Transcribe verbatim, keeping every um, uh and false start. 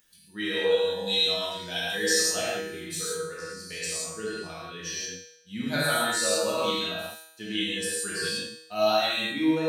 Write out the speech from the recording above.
real only gone through that very selectively for prisons based on the prison population, you have found yourself lucky enough to be in this prison, uh, and we will